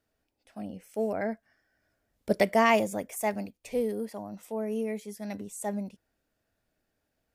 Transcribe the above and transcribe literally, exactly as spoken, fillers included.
twenty-four. But the guy is like seventy-two, so in four years he's going to be seventy.